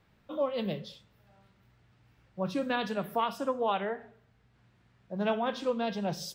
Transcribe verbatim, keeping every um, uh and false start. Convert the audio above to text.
One more image. I want you to imagine a faucet of water, and then I want you to imagine a